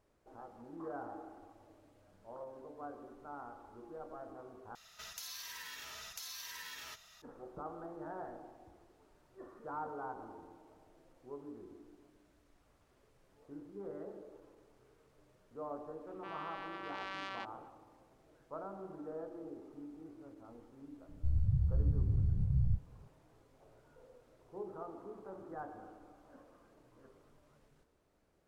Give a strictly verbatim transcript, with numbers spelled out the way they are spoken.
hak dia orang kepada kita रुपया पैसा भी था वो कम नहीं है चार लाख वो भी दे इसलिए जो चैतन्य महाप्रभु के आशीर्वाद परम विजय श्री कृष्ण संकीर्तन करेंगे खूब संकीर्तन किया